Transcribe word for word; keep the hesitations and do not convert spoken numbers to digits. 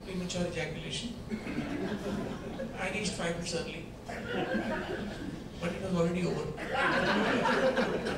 premature ejaculation. I reached five minutes early, but it was already over.